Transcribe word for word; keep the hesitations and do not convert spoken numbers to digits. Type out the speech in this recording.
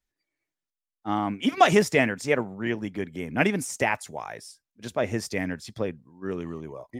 Um, even by his standards, he had a really good game. Not even stats wise, but just by his standards, he played really, really well.